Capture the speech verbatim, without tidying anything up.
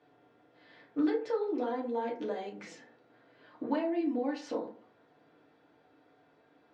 Little limelight legs, wary morsel,